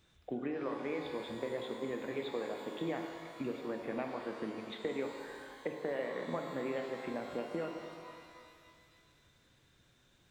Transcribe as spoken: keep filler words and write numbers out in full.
cubrir los riesgos en vez de asumir el riesgo de la sequía, y lo subvencionamos desde el Ministerio. Este, bueno, medidas de financiación